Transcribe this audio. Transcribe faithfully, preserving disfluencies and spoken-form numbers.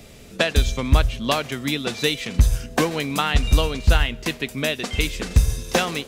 Betters for much larger realizations, growing mind-blowing scientific meditations. Tell me